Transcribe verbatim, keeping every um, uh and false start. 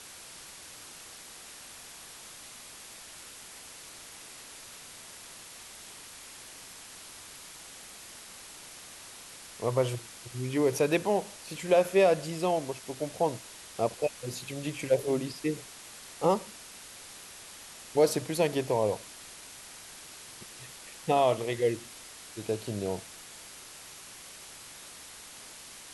Ouais, bah, je, je me dis, ouais, ça dépend. Si tu l'as fait à dix ans, moi, je peux comprendre. Après, euh, si tu me dis que tu l'as fait au lycée, hein? Ouais, c'est plus inquiétant alors. Non, je rigole. Je taquine, Léon.